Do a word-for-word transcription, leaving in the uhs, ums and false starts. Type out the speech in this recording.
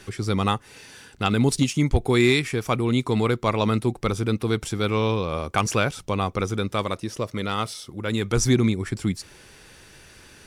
Miloše Zemana. Na nemocničním pokoji šéfa dolní komory parlamentu k prezidentovi přivedl kancléř pana prezidenta Vratislav Mynář, údajně bezvědomý ošetřující.